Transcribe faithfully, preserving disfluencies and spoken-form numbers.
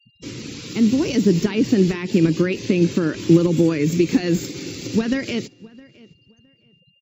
And boy, is a Dyson vacuum a great thing for little boys, because whether it